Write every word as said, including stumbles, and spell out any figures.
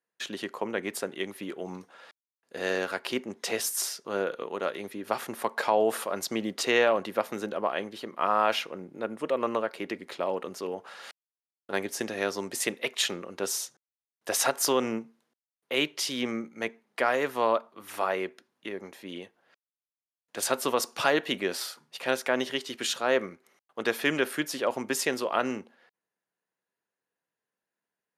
kommen. Da geht es dann irgendwie um äh, Raketentests äh, oder irgendwie Waffenverkauf ans Militär und die Waffen sind aber eigentlich im Arsch und dann wird auch noch eine Rakete geklaut und so. Und dann gibt es hinterher so ein bisschen Action und das, das hat so ein A-Team MacGyver-Vibe irgendwie. Das hat so was Pulpiges. Ich kann das gar nicht richtig beschreiben. Und der Film, der fühlt sich auch ein bisschen so an,